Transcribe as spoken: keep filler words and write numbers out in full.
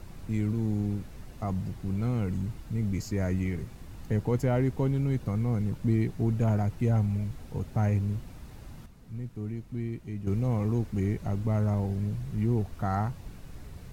irú àbùkù náà rí nígbésí ayé rẹ̀. Ẹ̀kọ́ tí a rí kọ́ nínú ìtàn náà ni pé ó dára kí a mọ ọ̀tá ẹni, nítorí pé ejò náà rò pé agbára òun yóò ká